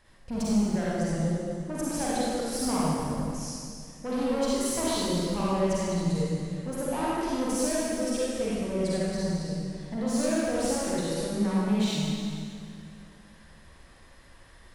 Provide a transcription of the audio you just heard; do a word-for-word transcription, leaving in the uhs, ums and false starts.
Continued the representative, was the subject of small influence. What he wished especially to call their attention to was the fact that he had served the district faithfully as representative and deserved their suffrages for the nomination.